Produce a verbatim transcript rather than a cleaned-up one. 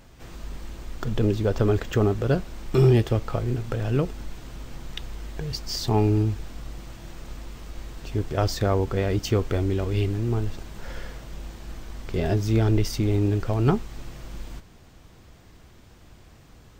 ቅድም እዚህ ጋር ተመልክቼው ነበር የቱ አካባቢ ነበር ያለው best song ኢትዮጵያ ሲያወቀ ያ ኢትዮጵያ የሚለው ይሄንን ማለት ነው ኦኬ እዚህ አንዴ ሲልን ካውና